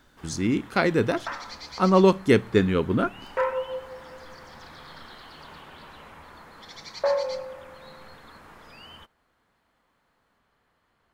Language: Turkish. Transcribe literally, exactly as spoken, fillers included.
müziği kaydeder. Analog gap deniyor buna.